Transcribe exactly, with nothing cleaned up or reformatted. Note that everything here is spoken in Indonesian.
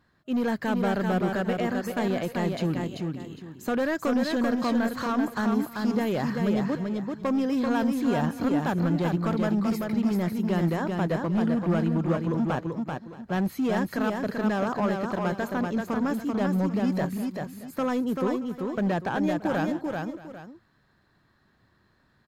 Inilah kabar baru K B R, saya Eka Juli. Saudara Komisioner Komnas H A M Anis Hidayah menyebut, menyebut pemilih lansia rentan menjadi korban diskriminasi ganda pada pemilu dua ribu dua puluh empat. Lansia kerap terkendala oleh keterbatasan informasi dan mobilitas. Selain itu, pendataan yang kurang